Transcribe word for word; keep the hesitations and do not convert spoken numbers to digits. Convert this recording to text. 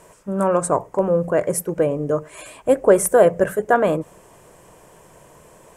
non lo so, comunque è stupendo, e questo è perfettamente